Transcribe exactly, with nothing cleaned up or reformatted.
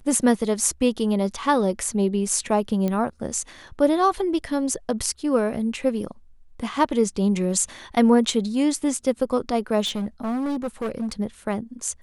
This method of speaking in italics may be striking and artless, but it often becomes obscure and trivial. The habit is dangerous, and one should use this difficult digression only before intimate friends.